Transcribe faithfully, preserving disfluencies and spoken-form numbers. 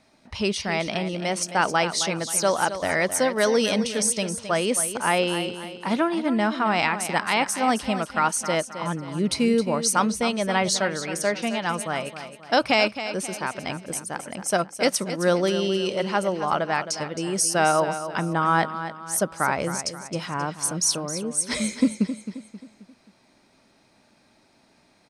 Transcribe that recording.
patron and you missed that live stream, it's still up there. It's a really interesting place. I I don't even know how I accidentally I accidentally came across it on YouTube or something, and then I just started researching it and I was like, okay, this is happening. This is happening. So it's really it has a lot of activity, so I'm not surprised you have some stories.